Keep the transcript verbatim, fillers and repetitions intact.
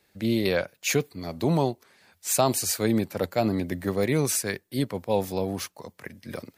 Бея что-то надумал, сам со своими тараканами договорился и попал в ловушку определенно.